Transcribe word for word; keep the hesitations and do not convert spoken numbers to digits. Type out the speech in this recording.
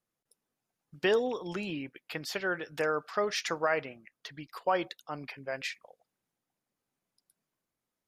Bill Leeb considered their approach to writing to be quite unconventional.